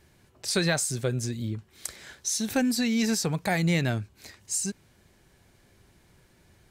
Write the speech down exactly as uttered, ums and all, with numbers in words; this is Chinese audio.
剩下十分之一。十分之一是什么概念呢？十